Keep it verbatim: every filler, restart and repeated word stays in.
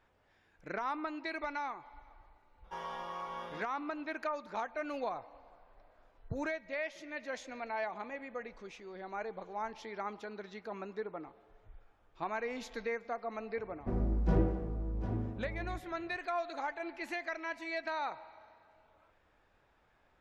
राम मंदिर बना, राम मंदिर का उद्घाटन हुआ, पूरे देश ने जश्न मनाया, हमें भी बड़ी खुशी हुई। हमारे भगवान श्री रामचंद्र जी का मंदिर बना, हमारे इष्ट देवता का मंदिर बना। लेकिन उस मंदिर का उद्घाटन किसे करना चाहिए था?